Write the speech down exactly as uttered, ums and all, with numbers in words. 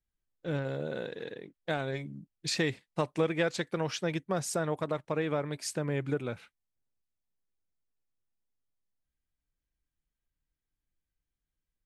Ee, yani şey, tatları gerçekten hoşuna gitmezse hani o kadar parayı vermek istemeyebilirler.